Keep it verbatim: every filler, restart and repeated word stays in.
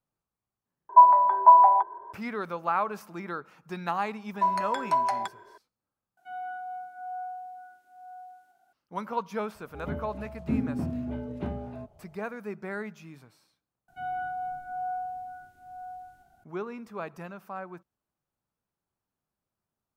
Peter, the loudest leader, denied even knowing Jesus. One called Joseph, another called Nicodemus. Together they buried Jesus, willing to identify with